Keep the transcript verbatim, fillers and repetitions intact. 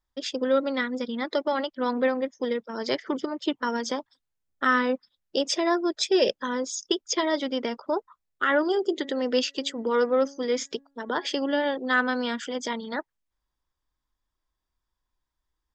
সেগুলোর আমি নাম জানি না, তবে অনেক রং বেরঙের ফুলের পাওয়া যায়, সূর্যমুখীর পাওয়া যায়। আর এছাড়া হচ্ছে আহ স্টিক ছাড়া যদি দেখো, আড়ঙেও কিন্তু তুমি বেশ কিছু বড় বড় ফুলের স্টিক পাবা, সেগুলোর নাম আমি আসলে জানি না।